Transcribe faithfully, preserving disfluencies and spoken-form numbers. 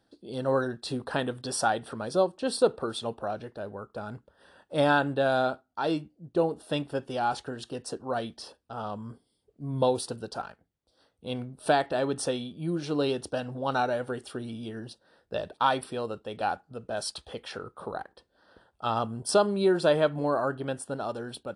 in order to kind of decide for myself, just a personal project I worked on. And uh, I don't think that the Oscars gets it right um, most of the time. In fact, I would say usually it's been one out of every three years that I feel that they got the best picture correct. Um, some years I have more arguments than others, but